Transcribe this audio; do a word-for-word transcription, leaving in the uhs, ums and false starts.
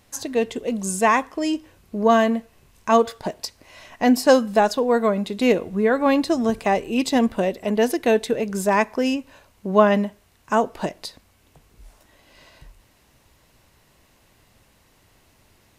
to go to exactly one output. And so that's what we're going to do. We are going to look at each input and does it go to exactly one output.